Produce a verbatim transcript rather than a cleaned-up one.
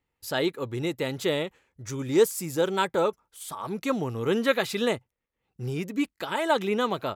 वेवसायीक अभिनेत्यांचें Julius Caesar नाटक सामकें मनोरंजक आशिल्लें. न्हीदबी कांय लागलीना म्हाका.